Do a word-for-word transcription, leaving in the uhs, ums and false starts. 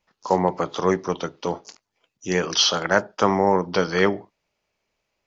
com a patró i protector, i el sagrat temor de Déu.